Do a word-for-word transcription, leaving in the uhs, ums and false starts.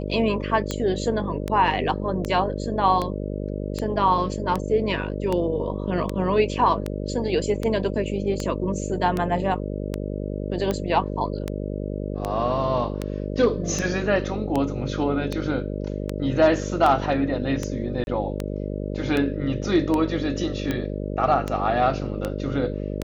因为它确实升得很快，然后你只要升到升到升到 senior 就很很容易跳，甚至有些 senior 都可以去一些小公司当 manager， 所以这个是比较好的。哦，就其实在中国怎么说呢，就是你在四大它有点类似于那种，就是你最多就是进去打打杂呀什么的，就是